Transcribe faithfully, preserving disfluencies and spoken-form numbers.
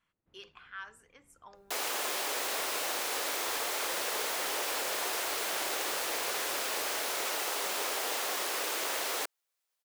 it has its own...